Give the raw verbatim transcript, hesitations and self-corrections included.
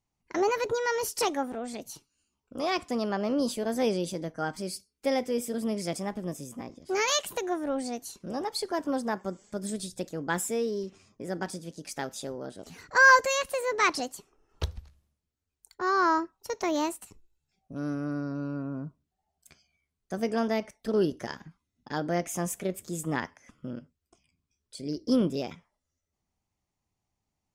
A my nawet nie mamy z czego wróżyć. No jak to nie mamy? Misiu, rozejrzyj się dookoła, przecież tyle tu jest różnych rzeczy, na pewno coś znajdziesz. No ale jak z tego wróżyć? No na przykład można pod, podrzucić te kiełbasy i zobaczyć, w jaki kształt się ułożą. O, to ja chcę zobaczyć. O, co to jest? Hmm, to wygląda jak trójka, albo jak sanskrycki znak, hmm. czyli Indie.